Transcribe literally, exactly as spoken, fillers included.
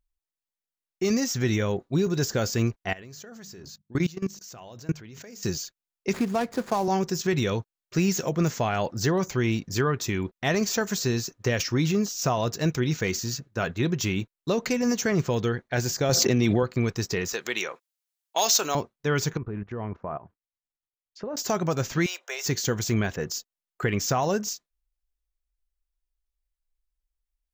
In this video, we will be discussing adding surfaces, regions, solids, and three D faces. If you'd like to follow along with this video, please open the file zero three zero two adding surfaces dash regions, solids, and three D faces.dwg located in the training folder as discussed in the working with this dataset video. Also note there is a completed drawing file. So let's talk about the three basic surfacing methods: creating solids,